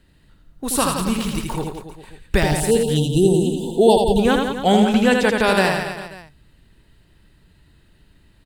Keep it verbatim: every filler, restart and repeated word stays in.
उस आदमी गी दिक्खो, पैसे गिनदे ओह् अपनियां औंगलियां चट्टा दा ऐ।